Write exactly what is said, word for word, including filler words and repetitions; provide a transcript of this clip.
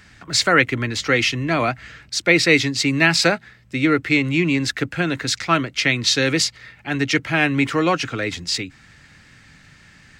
Atmospheric Administration NOAA, Space Agency NASA, the European Union's Copernicus Climate Change Service, and the Japan Meteorological Agency.